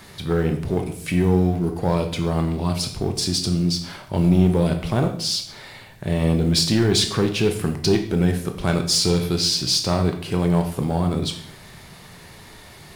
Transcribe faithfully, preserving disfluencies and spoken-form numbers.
It's a very important fuel required to run life support systems on nearby planets, and a mysterious creature from deep beneath the planet's surface has started killing off the miners.